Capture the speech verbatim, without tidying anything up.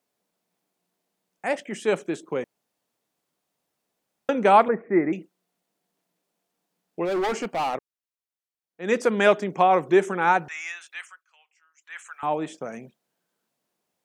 Ask yourself this question. Ungodly city where they worship idols, and it's a melting pot of different ideas, different cultures, different all these things.